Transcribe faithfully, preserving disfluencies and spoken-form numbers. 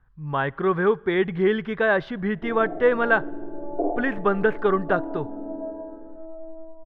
Microwave पेट घेईल की काय अशी भीती वाटतेय मला. प्लीज बंदच करून टाकतो.